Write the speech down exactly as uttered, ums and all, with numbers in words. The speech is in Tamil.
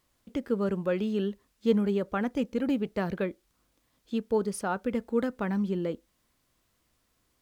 வீட்டுக்கு வரும் வழியில் என்னுடைய பணத்தை திருடிவிட்டார்கள். இப்போது சாப்பிடக் கூட பணம் இல்லை.